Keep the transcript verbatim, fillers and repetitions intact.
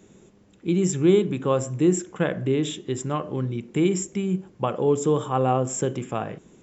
It is great because this crab dish is not only tasty but also halal certified